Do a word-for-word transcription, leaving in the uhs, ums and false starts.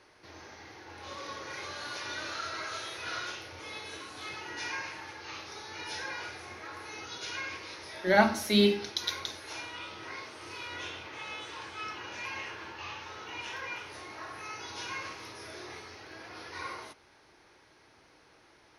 Roxy.